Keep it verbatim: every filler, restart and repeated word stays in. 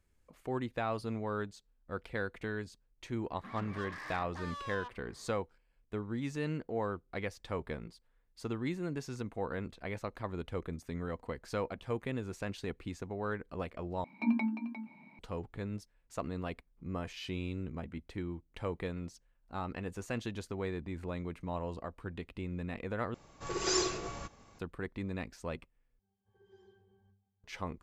forty thousand words or characters to one hundred thousand characters. So the reason, or I guess tokens. So the reason that this is important, I guess I'll cover the tokens thing real quick. So a token is essentially a piece of a word, like a long tokens, something like machine might be two tokens. Um, and it's essentially just the way that these language models are predicting the next, they're not really, they're predicting the next like chunk